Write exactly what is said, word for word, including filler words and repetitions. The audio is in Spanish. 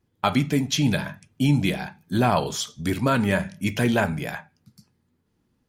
Habita en China, India, Laos, Birmania y Tailandia.